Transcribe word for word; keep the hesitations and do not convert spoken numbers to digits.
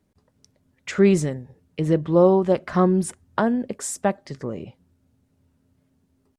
Treason is a blow that comes unexpectedly.